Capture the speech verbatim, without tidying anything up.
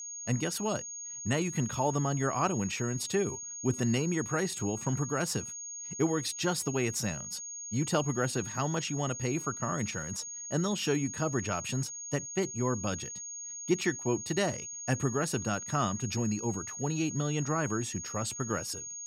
And guess what? Now you can call them on your auto insurance too with the Name Your Price tool from Progressive. It works just the way it sounds. You tell Progressive how much you want to pay for car insurance, and they'll show you coverage options that fit your budget. Get your quote today at Progressive dot com to join the over twenty-eight million drivers who trust Progressive.